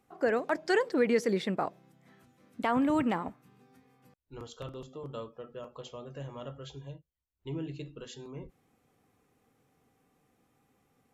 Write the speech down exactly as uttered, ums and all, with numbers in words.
करो और तुरंत वीडियो सोल्यूशन पाओ। Download now. नमस्कार दोस्तों, डॉक्टर पे आपका स्वागत है। हमारा प्रश्न है, निम्नलिखित प्रश्न में